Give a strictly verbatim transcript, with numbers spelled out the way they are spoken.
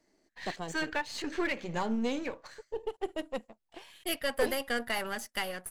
た感じ。通過主婦歴何年よ。ということで今回も司会を務